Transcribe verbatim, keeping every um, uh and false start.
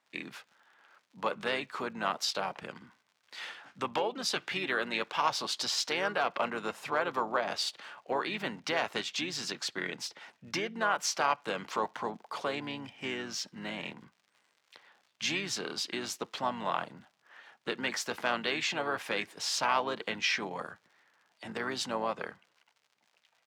but they could not stop him. The boldness of Peter and the apostles to stand up under the threat of arrest or even death, as Jesus experienced, did not stop them from proclaiming his name. Jesus is the plumb line that makes the foundation of our faith solid and sure, and there is no other.